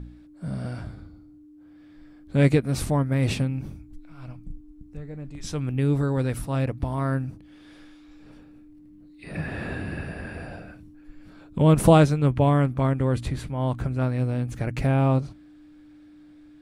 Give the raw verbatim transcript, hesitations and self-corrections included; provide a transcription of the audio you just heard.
Uh, so they get this formation. I don't. They're gonna do some maneuver where they fly at a barn. Yeah. The one flies in the barn. The barn door is too small. Comes out the other end. It's got a cow.